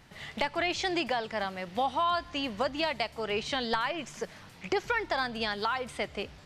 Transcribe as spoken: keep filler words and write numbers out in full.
decoration की गल करा मैं, बहुत ही वधिया डेकोरेशन, लाइट्स, डिफरेंट तरह दी लाइट्स इत्थे